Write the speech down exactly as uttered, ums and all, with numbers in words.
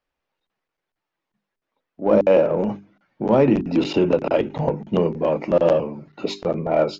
Well, why did you say that I don't know about love? Just an ask.